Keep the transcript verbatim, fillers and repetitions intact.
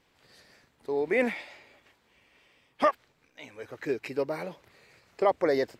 Tóbin. Ha! Én vagyok a kőkidobáló. Trappol egyet